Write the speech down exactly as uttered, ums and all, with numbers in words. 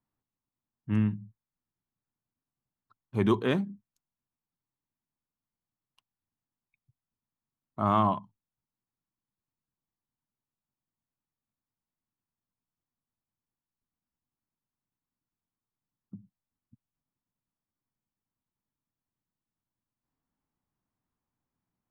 إمم. هدوء إيه؟ آه.